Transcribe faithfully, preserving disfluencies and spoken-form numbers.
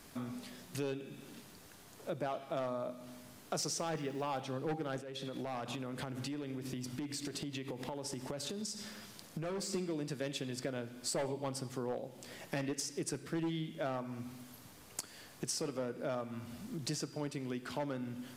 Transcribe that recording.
the about uh, a society at large or an organization at large, you know, and kind of dealing with these big strategic or policy questions, no single intervention is going to solve it once and for all. And it's it's a pretty um, it's sort of a um, disappointingly common